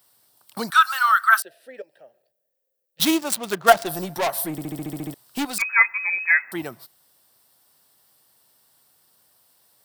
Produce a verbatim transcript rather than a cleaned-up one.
When good men are aggressive, freedom comes. Jesus was aggressive and he brought freedom. He was freedom.